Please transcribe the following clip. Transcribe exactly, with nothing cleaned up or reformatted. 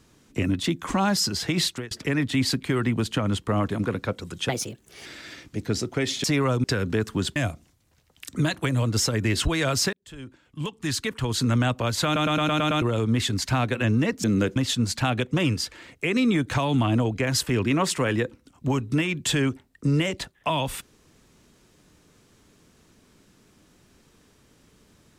energy crisis. He stressed energy security was China's priority. I'm going to cut to the chase. I see. Because the question zero, uh, Beth, was now. Matt went on to say this: we are set to look this gift horse in the mouth by signing a zero emissions target, and net and that emissions target means any new coal mine or gas field in Australia would need to net off